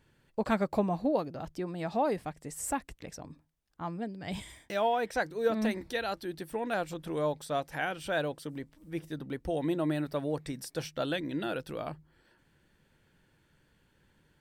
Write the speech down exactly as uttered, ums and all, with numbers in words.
Och kanske komma ihåg då att jo, men jag har ju faktiskt sagt liksom, använd mig. Ja, exakt. Och jag mm. tänker att utifrån det här så tror jag också att här så är det också bli, viktigt att bli påminn om en av vår tids största lögner, tror jag.